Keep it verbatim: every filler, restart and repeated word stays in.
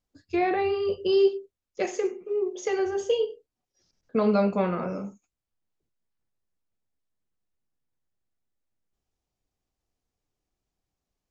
querem e é sempre cenas assim, que não dão com nada.